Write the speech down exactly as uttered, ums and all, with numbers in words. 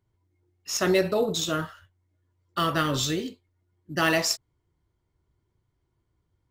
ça met d'autres gens en danger dans la